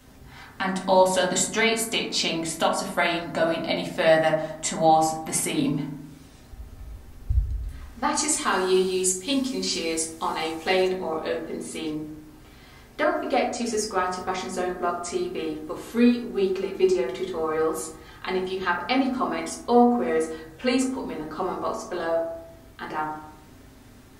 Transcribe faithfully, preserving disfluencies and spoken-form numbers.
And also the straight stitching stops the frame going any further towards the seam. That is how you use pinking shears on a plain or open seam. Don't forget to subscribe to Fashion Sewing Blog T V for free weekly video tutorials, and if you have any comments or queries, please put me in the comment box below, and out.